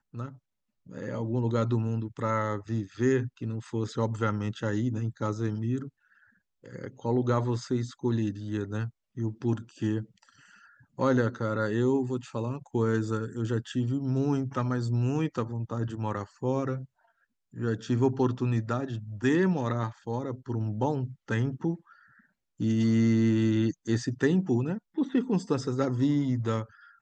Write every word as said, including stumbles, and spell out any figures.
né? É, algum lugar do mundo para viver que não fosse, obviamente, aí, né, em Casemiro, é, qual lugar você escolheria, né? E o porquê? Olha, cara, eu vou te falar uma coisa. Eu já tive muita, mas muita vontade de morar fora. Já tive oportunidade de morar fora por um bom tempo. E esse tempo, né, por circunstâncias da vida,